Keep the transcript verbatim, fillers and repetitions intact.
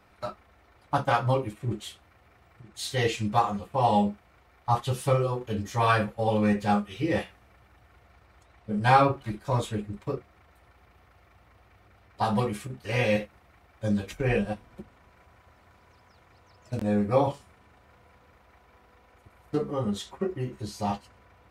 at that multi-fruit station back on the farm, have to fill up and drive all the way down to here. But now, because we can put that multi-fruit there in the trailer, and there we go. Simple and as quickly as that,